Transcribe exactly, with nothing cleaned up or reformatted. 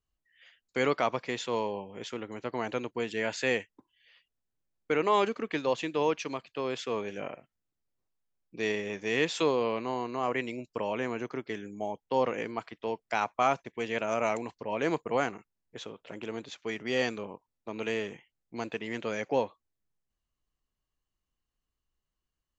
pero capaz que eso, eso es lo que me está comentando puede llegar a ser. Pero no, yo creo que el doscientos ocho más que todo eso de la, de, de eso no, no habría ningún problema. Yo creo que el motor es más que todo capaz, te puede llegar a dar algunos problemas, pero bueno, eso tranquilamente se puede ir viendo, dándole un mantenimiento adecuado.